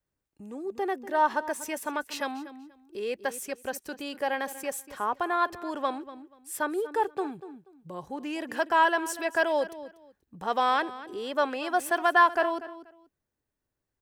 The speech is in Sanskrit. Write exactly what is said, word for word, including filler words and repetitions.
नूतनग्राहकस्य समक्षम् एतस्य प्रस्तुतीकरणस्य स्थापनात् पूर्वं समीकर्तुं बहुदीर्घकालं स्व्यकरोत्। भवान् एवमेव सर्वदा करोति।